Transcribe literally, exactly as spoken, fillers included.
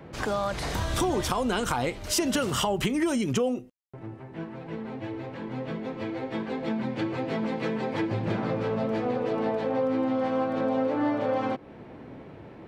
God， 后潮男孩现正好评热映中。